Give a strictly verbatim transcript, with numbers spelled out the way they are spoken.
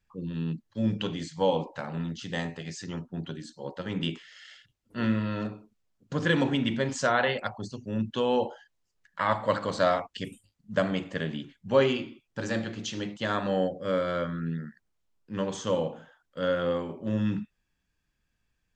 un punto di svolta, un incidente che segna un punto di svolta. Quindi mm, potremmo quindi pensare a questo punto a qualcosa che da mettere lì. Vuoi, per esempio, che ci mettiamo, ehm, non lo so, eh, un